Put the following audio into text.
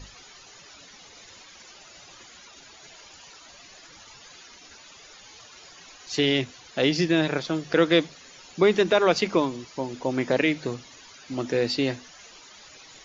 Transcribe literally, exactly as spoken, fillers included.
Sí, ahí sí tienes razón. Creo que voy a intentarlo así con, con, con mi carrito, como te decía.